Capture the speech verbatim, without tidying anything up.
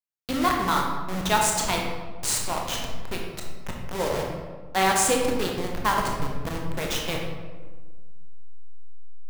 In that month, when just taken, swatched, pricked, and broiled, they are said to be more palatable than fresh herring.